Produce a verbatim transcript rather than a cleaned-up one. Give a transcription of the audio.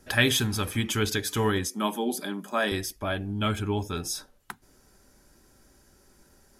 adaptations of futuristic stories, novels, and plays by noted authors.